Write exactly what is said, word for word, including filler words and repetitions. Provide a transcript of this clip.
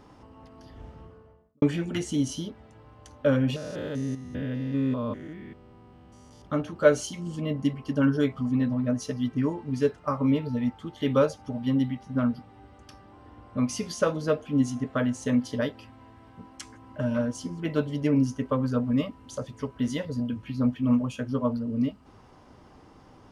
Donc je vais vous laisser ici. Euh, euh, en tout cas, si vous venez de débuter dans le jeu et que vous venez de regarder cette vidéo, vous êtes armé, vous avez toutes les bases pour bien débuter dans le jeu. Donc si ça vous a plu, n'hésitez pas à laisser un petit like. Euh, si vous voulez d'autres vidéos, n'hésitez pas à vous abonner, ça fait toujours plaisir, vous êtes de plus en plus nombreux chaque jour à vous abonner.